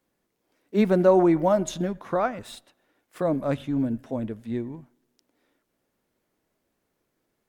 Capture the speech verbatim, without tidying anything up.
Even though we once knew Christ from a human point of view,